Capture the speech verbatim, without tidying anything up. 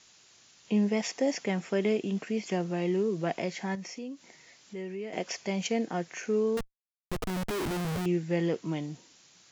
Investors can further increase their value by enhancing the rear extension or through concrete redevelopment.